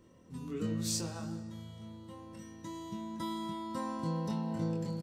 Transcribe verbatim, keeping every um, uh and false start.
blusa.